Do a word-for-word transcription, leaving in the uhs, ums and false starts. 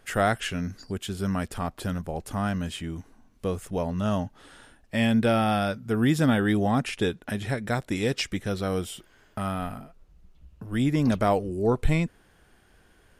Traction, which is in my top ten of all time, as you both well know. And uh, the reason I rewatched it, I got the itch because I was uh, reading about Warpaint.